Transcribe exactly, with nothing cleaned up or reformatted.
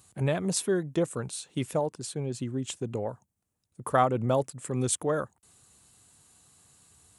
An atmospheric difference he felt as soon as he reached the door. The crowd had melted from the square.